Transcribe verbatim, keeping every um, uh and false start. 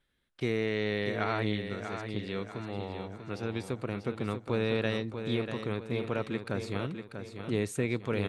Que, ay, no sé, es que yo como, no sé, has visto, por ejemplo, que uno puede ver ahí el tiempo que uno tiene por aplicación, y este que, por ejemplo,